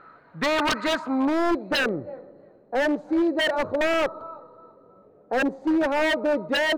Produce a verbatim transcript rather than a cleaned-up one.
They would just meet them and see their akhlaq and see how they dealt